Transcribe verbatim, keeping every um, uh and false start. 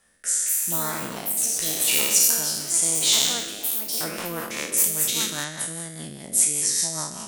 Mindless Patriots conversation. Our portraits, which we plan to win in its form.